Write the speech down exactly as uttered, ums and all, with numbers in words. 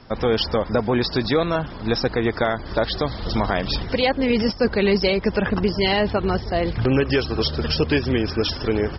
На тое, што даволі студзёна для сакавіка, так што змагаемся. Приятно видеть столько людей, которых объединяет одна цель. Надежда, что что-то изменится в нашей стране.